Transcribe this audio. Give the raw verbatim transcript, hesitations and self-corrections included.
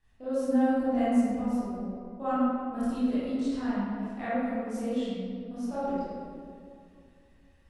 There was no condensing possible; one must either each time of every conversation, or stop it.